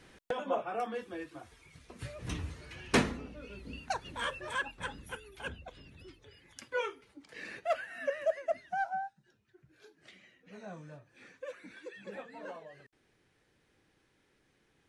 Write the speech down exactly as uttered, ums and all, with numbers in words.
Yapma, haram etme etme. Ulan ulan.